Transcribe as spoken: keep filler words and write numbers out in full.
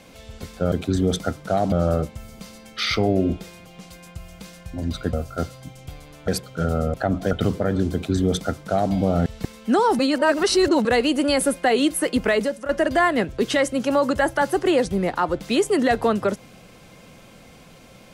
таких звезд, как Каба, шоу, можно сказать, как контент, который породил таких звезд, как Каба. Но в недавнем Евровидение состоится и пройдет в Роттердаме. Участники могут остаться прежними, а вот песни для конкурса